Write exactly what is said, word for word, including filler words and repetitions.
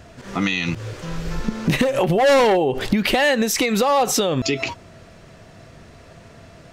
I mean... Whoa! You can! This game's awesome! Dick.